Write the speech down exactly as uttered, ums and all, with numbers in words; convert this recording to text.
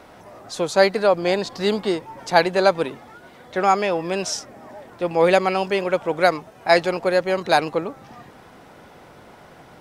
Society main stream की छाड़देला परी तेणु आम वुमेन्स जो महिला मानक गोटे प्रोग्राम आयोजन करने प्लान कलु।